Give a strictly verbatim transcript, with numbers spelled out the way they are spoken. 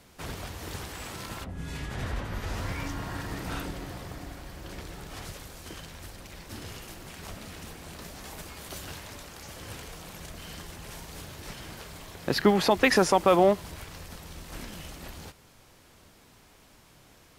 Est-ce que vous sentez que ça sent pas bon?